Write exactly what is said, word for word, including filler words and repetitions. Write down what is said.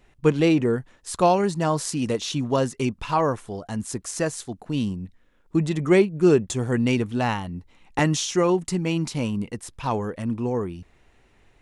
But later, scholars now see that she was a powerful and successful queen who did great good to her native land and strove to maintain its power and glory.